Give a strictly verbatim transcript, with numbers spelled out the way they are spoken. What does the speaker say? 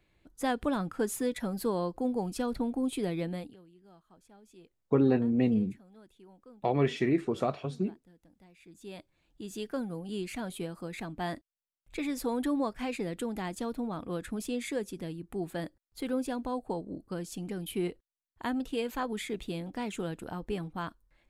在布朗克斯乘坐公共交通工具的人们有一个好消息， كل من عمر الشريف وسعاد حسني 的等待时间以及更容易上学和上班。这是从周末开始的重大交通网络重新设计的一部分，最终将包括五个行政区。M T A 发布视频概述了主要变化。